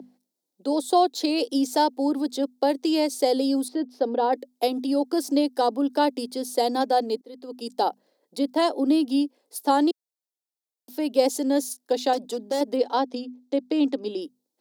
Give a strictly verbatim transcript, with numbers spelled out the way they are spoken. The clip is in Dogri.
दो सौ छे ईसा पूर्व च परतियै सेलेयूसिद सम्राट एंटिओकस ने काबुल घाटी च सैना दा नेतृत्व कीता, जित्थै उ'नें गी स्थानी औफेगैसेनस कशा जुद्धै दे हाथी ते भेंट मिली।